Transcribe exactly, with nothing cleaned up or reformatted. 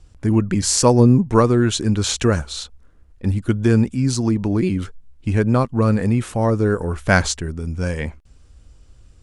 They would be sullen brothers in distress, and he could then easily believe he had not run any farther or faster than they.